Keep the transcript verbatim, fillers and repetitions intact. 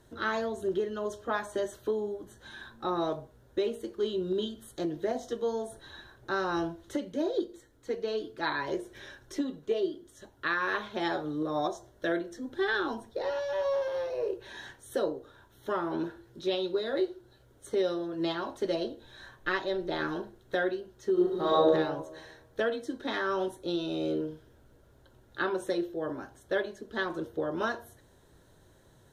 aisles and getting those processed foods, uh, basically meats and vegetables. Um, to date, to date, guys, to date, I have lost thirty-two pounds. Yay! So from January till now, today, I am down thirty-two whole pounds. thirty-two pounds in, I'm gonna say four months. thirty-two pounds in four months.